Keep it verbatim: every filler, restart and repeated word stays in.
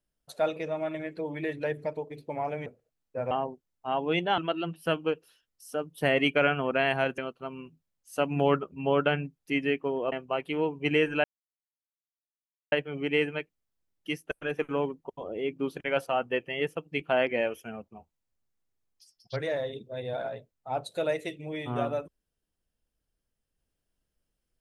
आजकल के जमाने में तो विलेज लाइफ का तो किसको मालूम ही ज्यादा। हाँ हाँ, वही ना, मतलब सब सब शहरीकरण हो रहा है हर जगह, मतलब सब मोड मॉडर्न चीजें को, बाकी वो विलेज लाइफ में, विलेज में किस तरह से लोग को एक दूसरे का साथ देते हैं, ये सब दिखाया गया है उसमें, मतलब। बढ़िया है भाई यार। आजकल ऐसी मूवी हाँ ज्यादा